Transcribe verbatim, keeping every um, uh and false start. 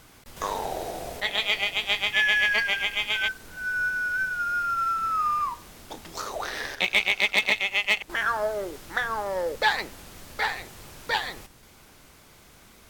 Meow, meow, bang, bang, bang.